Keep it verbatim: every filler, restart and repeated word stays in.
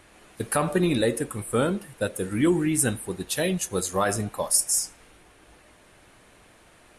The company later confirmed that the real reason for the change was rising costs.